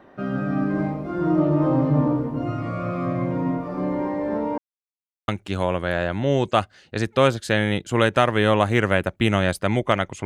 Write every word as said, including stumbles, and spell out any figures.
pankkiholveja ja muuta. Ja sitten toiseksi niin sulla ei tarvitse olla hirveitä pinoja sitä mukana, kun sulla